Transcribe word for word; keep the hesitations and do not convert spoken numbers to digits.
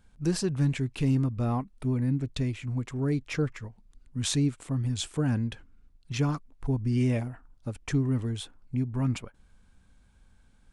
This adventure came about through an invitation which Ray Churchill received from his friend Jacques Pourbiere of Two Rivers, New Brunswick.